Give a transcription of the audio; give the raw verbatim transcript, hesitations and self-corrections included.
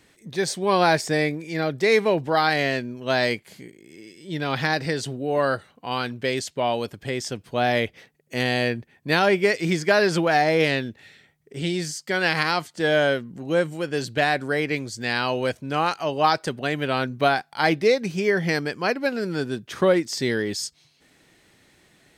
Just one last thing, you know, Dave O'Brien, like, you know, had his war on baseball with the pace of play, and now he get he's got his way, and he's going to have to live with his bad ratings now with not a lot to blame it on. But I did hear him, it might have been in the Detroit series,